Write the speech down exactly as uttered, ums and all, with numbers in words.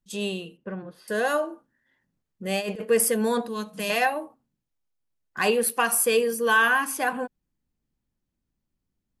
de promoção, né? E depois você monta o hotel, aí os passeios lá, você arruma.